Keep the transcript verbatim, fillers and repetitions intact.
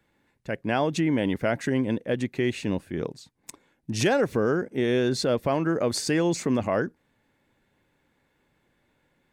technology, manufacturing, and educational fields. Jennifer is a founder of Sales from the Heart.